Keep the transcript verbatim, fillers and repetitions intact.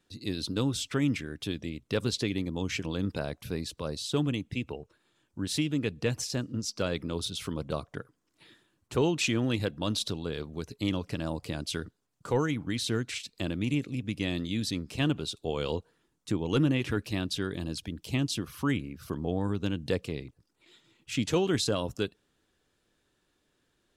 is no stranger to the devastating emotional impact faced by so many people receiving a death sentence diagnosis from a doctor. Told she only had months to live with anal canal cancer, Corey researched and immediately began using cannabis oil to eliminate her cancer and has been cancer-free for more than a decade. She told herself that